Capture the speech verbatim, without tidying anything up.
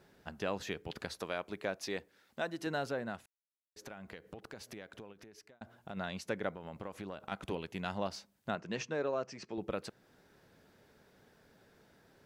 a ďalšie podcastové aplikácie. Nájdete nás aj na stránke podcasty Aktuality bodka es ká a na instagramovom profile Aktuality na hlas. Na dnešnej relácii spolupracovali